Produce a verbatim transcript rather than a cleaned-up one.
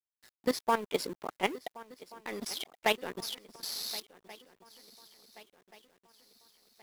This point is important. This point is understand. Try to understand this.